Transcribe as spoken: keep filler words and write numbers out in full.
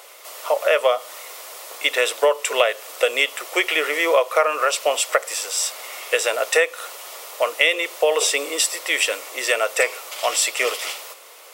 However, it has brought to light the need to quickly review our current response practices, as an attack on any policing institution is an attack on security.